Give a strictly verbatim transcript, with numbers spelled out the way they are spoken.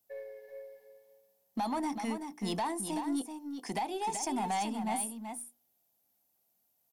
まもなくにばん線に下り列車が参ります。